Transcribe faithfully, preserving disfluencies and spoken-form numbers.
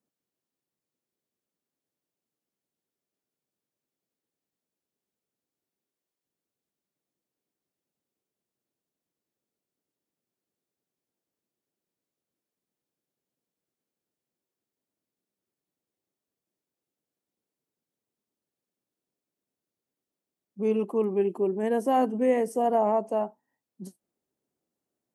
बिल्कुल, बिल्कुल। मेरे साथ भी ऐसा रहा था।